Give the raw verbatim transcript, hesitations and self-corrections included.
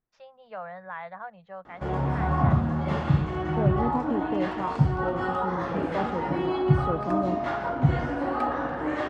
心里有人来，然后你就赶紧看一下。对，因为它可以对话，所以就是可以在手机手机面。